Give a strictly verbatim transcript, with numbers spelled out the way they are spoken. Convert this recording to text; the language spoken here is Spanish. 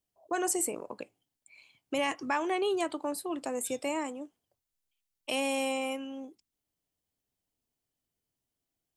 Bueno, sí, sí, ok. Mira, va una niña a tu consulta de siete años. em,